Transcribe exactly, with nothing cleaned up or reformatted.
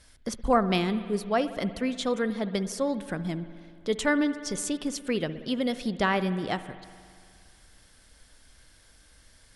This poor man, whose wife and three children had been sold from him, determined to seek his freedom even if he died in the effort.